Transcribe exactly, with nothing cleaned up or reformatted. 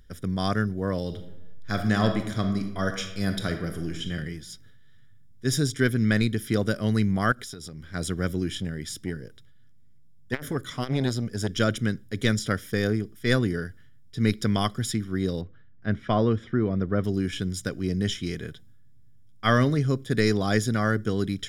of the modern world have now become the arch anti-revolutionaries. This has driven many to feel that only Marxism has a revolutionary spirit. Therefore, communism is a judgment against our fail- failure to make democracy real and follow through on the revolutions that we initiated. Our only hope today lies in our ability to